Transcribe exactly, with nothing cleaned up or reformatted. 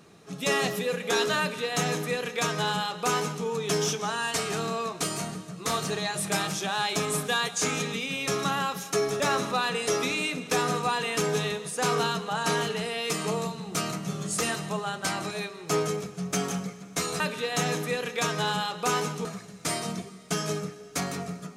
Gdzie firgana, gdzie firgana, банкуют шмалью. Моцаря схожа и стачилимов. Там валит дым, там валит дым, салам алейкум всем полоновым. А где фергана, банку?